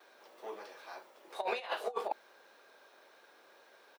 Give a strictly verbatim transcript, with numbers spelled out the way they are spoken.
พูดมาเถอะครับผมไม่อยากพูดผม